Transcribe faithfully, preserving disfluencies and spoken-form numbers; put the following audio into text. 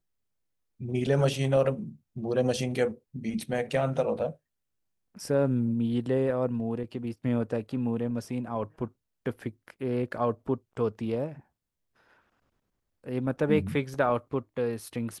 नीले मशीन और भूरे मशीन के बीच में क्या अंतर होता है? सर मीले और मूरे के बीच में होता है कि मूरे मशीन आउटपुट फिक एक आउटपुट होती है। ये मतलब एक हम्म। Fixed output strings